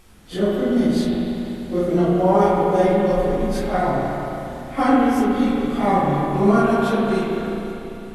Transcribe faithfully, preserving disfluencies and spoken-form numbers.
Japanese, with an award available for each hour. Hundreds of people calling, one or two people.